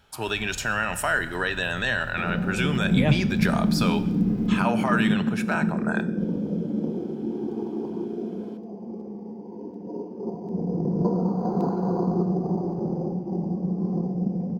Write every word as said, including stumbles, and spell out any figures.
well, they can just turn around and fire you right then and there. And I presume that you yeah. need the job. So how hard are you going to push back on that?